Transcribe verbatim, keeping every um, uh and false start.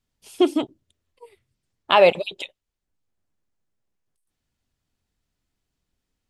A ver, voy yo.